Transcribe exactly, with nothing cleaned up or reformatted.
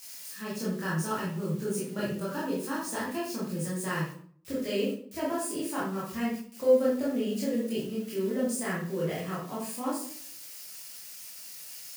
hay trầm cảm do ảnh hưởng từ dịch bệnh và các biện pháp giãn cách trong thời gian dài. Thực tế, theo bác sĩ Phạm Ngọc Thanh, cố vấn tâm lý cho đơn vị nghiên cứu lâm sàng của Đại học Oxford,